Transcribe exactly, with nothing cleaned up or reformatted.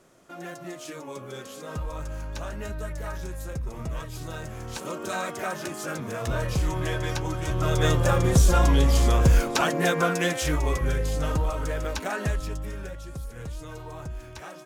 Нет ничего вечного, планета кажется конечной, что-то окажется мелочью, в небе будет моментами солнечно. Под небом ничего вечного, время калечит и лечит встречного.